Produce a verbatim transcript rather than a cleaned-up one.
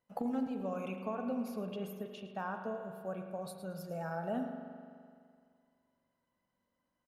Qualcuno di voi ricorda un suo gesto eccitato o fuori posto o sleale?